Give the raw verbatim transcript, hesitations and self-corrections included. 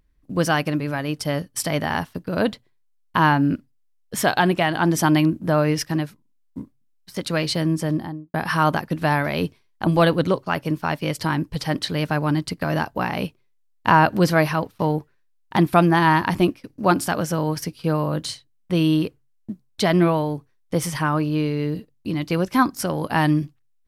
was I going to be ready to stay there for good? Um, so, and again, understanding those kind of situations and, and how that could vary and what it would look like in five years' time, potentially, if I wanted to go that way, uh, was very helpful. And from there, I think once that was all secured, the general, this is how you, you know, deal with counsel and